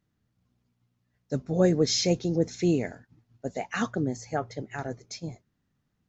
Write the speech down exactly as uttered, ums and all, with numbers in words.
The boy was shaking with fear, but the alchemist helped him out of the tent.